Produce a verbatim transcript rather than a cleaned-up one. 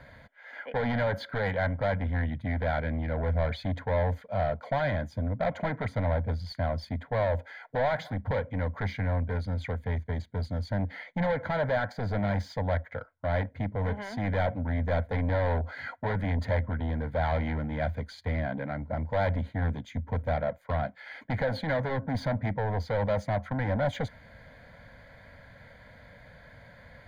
Well, you know, it's great. I'm glad to hear you do that. And, you know, with our C twelve uh, clients, and about twenty percent of my business now is C twelve, we'll actually put, you know, Christian-owned business or faith-based business. And, you know, it kind of acts as a nice selector, right? People that mm-hmm. see that and read that, they know where the integrity and the value and the ethics stand. And I'm, I'm glad to hear that you put that up front. Because, you know, there will be some people that will say, well, that's not for me. And that's just